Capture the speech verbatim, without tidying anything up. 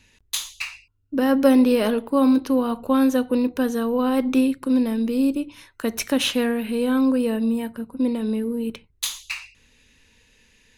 Baba ndiye alikuwa mtu wa kwanza kunipa zawadi kumi na mbili katika sherehe yangu ya miaka kumi na miwili.